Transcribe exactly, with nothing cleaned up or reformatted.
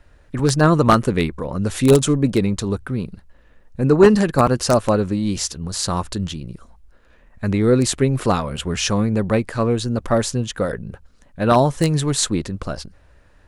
It was now the month of April, and the fields were beginning to look green, and the wind had got itself out of the east and was soft and genial, and the early spring flowers were showing their bright colours in the parsonage garden, and all things were sweet and pleasant.